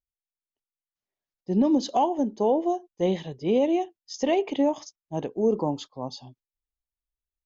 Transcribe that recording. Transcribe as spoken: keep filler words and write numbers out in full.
De nûmers elf en tolve degradearje streekrjocht nei de oergangsklasse.